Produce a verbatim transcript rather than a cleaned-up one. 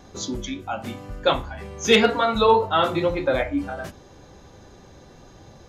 सूजी आदि कम खाएं। सेहतमंद लोग आम दिनों की तरह ही खाना